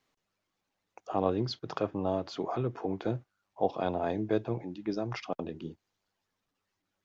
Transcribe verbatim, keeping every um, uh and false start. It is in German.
Allerdings betreffen nahezu alle Punkte auch eine Einbettung in die Gesamtstrategie.